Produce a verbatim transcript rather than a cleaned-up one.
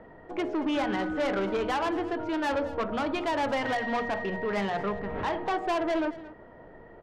que subían al cerro llegaban decepcionados por no llegar a ver la hermosa pintura en la roca. Al pasar de los